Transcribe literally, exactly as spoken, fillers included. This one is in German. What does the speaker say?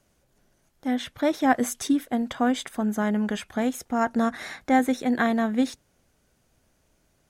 Der Sprecher ist tief enttäuscht von seinem Gesprächspartner, der sich in einer wichtigen